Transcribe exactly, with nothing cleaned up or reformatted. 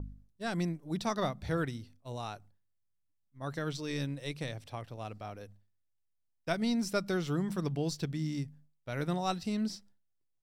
Yeah, I mean, we talk about parity a lot. Mark Eversley and A K have talked a lot about it. That means that there's room for the Bulls to be better than a lot of teams.